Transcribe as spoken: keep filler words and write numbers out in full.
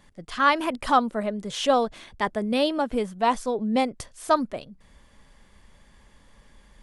The time had come for him to show that the name of his vessel meant something.